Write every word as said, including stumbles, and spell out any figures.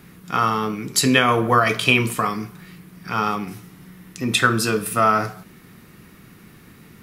um, to know where I came from um, in terms of uh,